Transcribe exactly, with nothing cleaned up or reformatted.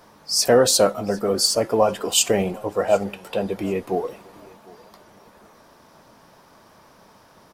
Sarasa undergoes psychological strain over having to pretend to be a boy.